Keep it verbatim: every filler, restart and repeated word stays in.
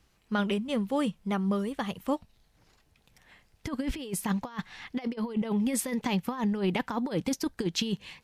mang đến niềm vui, năm mới và hạnh phúc. Thưa quý vị, sáng qua, đại biểu Hội đồng Nhân dân thành phố Hà Nội đã có buổi tiếp xúc cử tri